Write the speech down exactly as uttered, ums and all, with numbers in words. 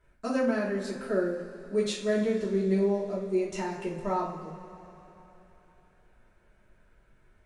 Other matters occurred which rendered the renewal of the attack improbable.